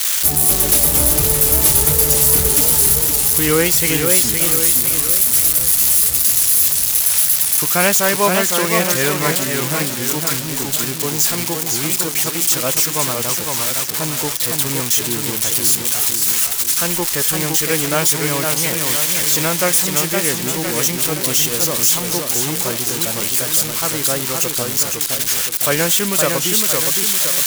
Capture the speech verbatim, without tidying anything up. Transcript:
Freeway 책임집니다. 북한에서 해법 활동에 대응하기 위한 유속한 곳 일본 삼국 우위급 협의체가 출범한다고 한국 대통령실이 밝혔습니다. 한국 대통령실은 이날 성명을 통해 지난달 삼십일일 미국 워싱턴 디씨에서 삼국 고위 관리들 간의 합의가 이뤄졌다면서 관련 실무 작업이